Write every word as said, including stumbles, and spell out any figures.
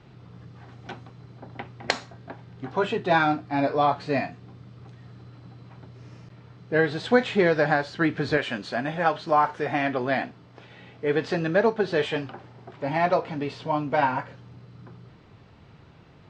You push it down and it locks in. There is a switch here that has three positions, and it helps lock the handle in. If it's in the middle position, the handle can be swung back